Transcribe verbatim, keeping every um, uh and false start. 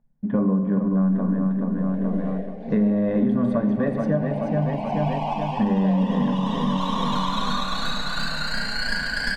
alloggio e io sono stato in Svezia, Svezia, Svezia, Svezia e...